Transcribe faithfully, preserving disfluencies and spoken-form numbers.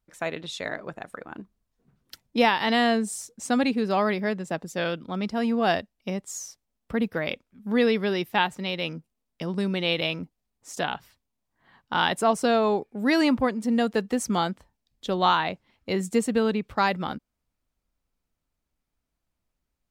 excited to share it with everyone. Yeah, and as somebody who's already heard this episode, let me tell you what, it's pretty great. Really, really fascinating, illuminating stuff. Uh, it's also really important to note that this month, July, is Disability Pride Month.